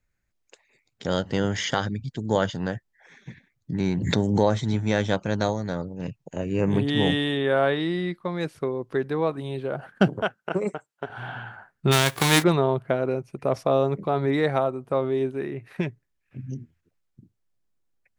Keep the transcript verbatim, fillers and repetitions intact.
Que ela tem um charme que tu gosta, né? De, tu gosta de viajar pra dar o anel, né? Aí é muito bom. E aí começou, perdeu a linha já. Não é comigo não, cara. Você tá falando com a amiga errada, talvez aí.